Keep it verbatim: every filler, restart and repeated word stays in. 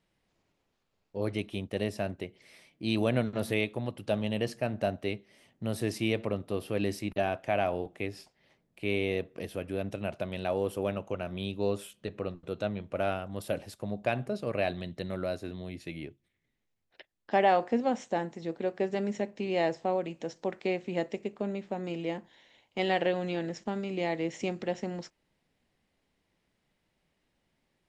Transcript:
Oye, qué interesante. Y bueno, no sé, como tú también eres cantante, no sé si de pronto sueles ir a karaokes, que eso ayuda a entrenar también la voz, o bueno, con amigos, de pronto también para mostrarles cómo cantas, o realmente no lo haces muy seguido. Karaoke es bastante, yo creo que es de mis actividades favoritas porque fíjate que con mi familia, en las reuniones familiares siempre hacemos